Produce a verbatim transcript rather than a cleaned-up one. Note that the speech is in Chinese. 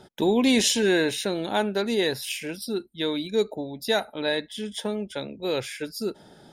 独立式圣安德烈十字有一个骨架来支撑整个十字。